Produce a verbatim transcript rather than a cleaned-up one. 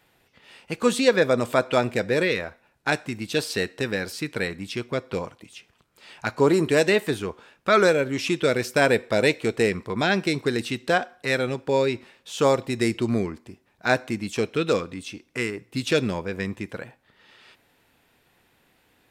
E così avevano fatto anche a Berea, Atti diciassette, versi tredici e quattordici. A Corinto e ad Efeso Paolo era riuscito a restare parecchio tempo, ma anche in quelle città erano poi sorti dei tumulti, Atti diciotto dodici e diciannove ventitré.